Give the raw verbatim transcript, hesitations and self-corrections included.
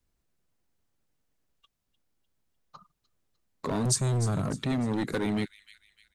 कौन सी मराठी मूवी का रीमेक?